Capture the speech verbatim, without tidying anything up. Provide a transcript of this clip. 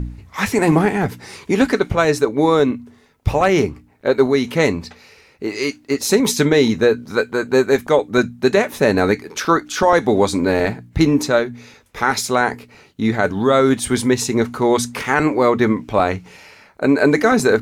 I think they might have. You look at the players that weren't playing at the weekend. It, it, it seems to me that, that, that, that they've got the, the depth there now. They, tri- Tribal wasn't there. Pinto, Paslak. You had Rhodes was missing, of course. Cantwell didn't play. And and the guys that have